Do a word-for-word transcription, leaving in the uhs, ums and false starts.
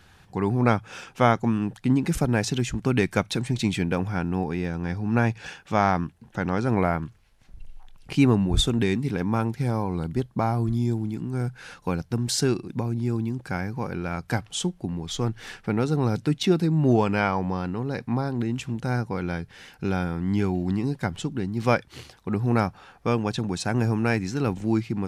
của đúng không nào? Và cùng những cái phần này sẽ được chúng tôi đề cập trong chương trình Chuyển động Hà Nội ngày hôm nay. Và phải nói rằng là khi mà mùa xuân đến thì lại mang theo là biết bao nhiêu những uh, gọi là tâm sự, bao nhiêu những cái gọi là cảm xúc của mùa xuân. Phải nói rằng là tôi chưa thấy mùa nào mà nó lại mang đến chúng ta gọi là là nhiều những cái cảm xúc đến như vậy, có đúng không nào? Vâng, và trong buổi sáng ngày hôm nay thì rất là vui khi mà